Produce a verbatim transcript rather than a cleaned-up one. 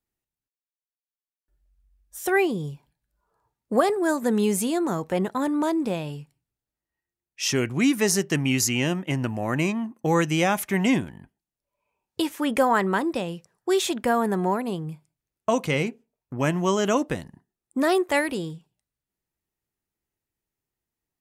three. When will the museum open on Monday? Should we visit the museum in the morning or the afternoon? If we go on Monday, we should go in the morning. Okay. When will it open? nine thirty.